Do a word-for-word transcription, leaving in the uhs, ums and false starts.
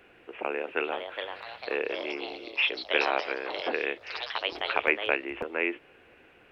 zalea zela, e, ni xenpelar e, jarraitzaile izan naiz,